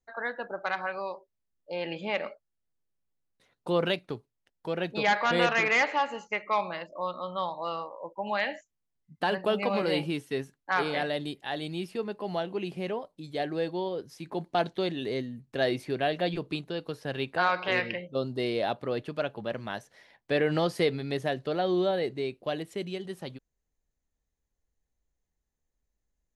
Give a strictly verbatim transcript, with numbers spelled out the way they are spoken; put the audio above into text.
correr te preparas algo eh, ligero. Correcto, correcto. Y ya cuando Pero, regresas es que comes, o, o no, o, o cómo es. No tal cual entendí como muy lo bien. dijiste, Ah, eh, al, ok. ali- al inicio me como algo ligero y ya luego sí comparto el, el tradicional gallo pinto de Costa Ah, Rica, ok, eh, ok. donde aprovecho para comer más. Pero no sé, me, me saltó la duda de, de cuál sería el desayuno.